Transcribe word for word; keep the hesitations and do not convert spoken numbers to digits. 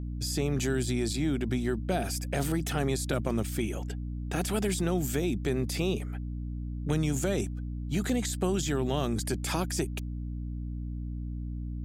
The same jersey as you to be your best every time you step on the field. That's why there's no vape in team. When you vape, you can expose your lungs to toxic